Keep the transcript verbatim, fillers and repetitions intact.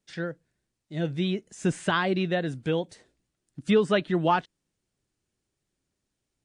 You know, the society that is built. It feels like you're watching